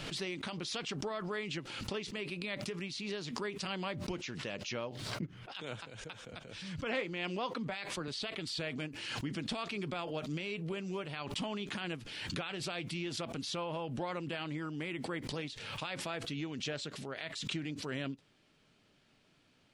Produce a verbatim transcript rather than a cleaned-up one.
They encompass such a broad range of placemaking activities. He has a great time. I butchered that, Joe. But hey, man, welcome back for the second segment. We've been talking about what made Wynwood, how Tony kind of got his ideas up in Soho, brought them down here, made a great place. High five to you and Jessica for executing for him.